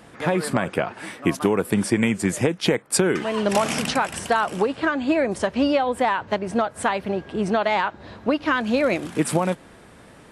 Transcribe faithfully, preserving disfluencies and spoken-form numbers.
pacemaker. His daughter thinks he needs his head checked too. When the monster trucks start, we can't hear him. So if he yells out that he's not safe and he, he's not out, we can't hear him. It's one of